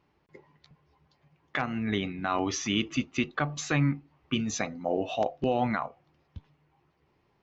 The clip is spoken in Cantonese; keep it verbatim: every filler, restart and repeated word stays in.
近年樓市節節急升，變成無殼蝸牛